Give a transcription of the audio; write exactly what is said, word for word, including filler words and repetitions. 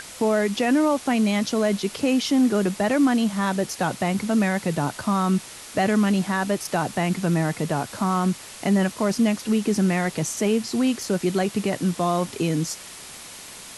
For general financial education, go to better money habits dot bank of america dot com, better money habits dot bank of america dot com. And then, of course, next week is America Saves Week. So if you'd like to get involved in